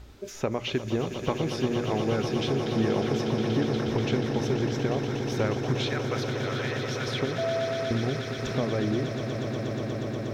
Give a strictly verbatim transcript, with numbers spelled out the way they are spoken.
Ça marchait bien. Par contre, c'est en- ouais, c'est une chaîne qui est en fait c'est compliqué. Donc pour une chaîne française, et cetera, ça coûte cher parce que la réalisation, ils m'ont travaillé.